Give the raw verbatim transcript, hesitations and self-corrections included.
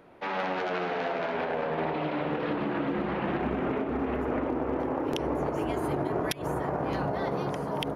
I guess they've been racing. Yeah. That is so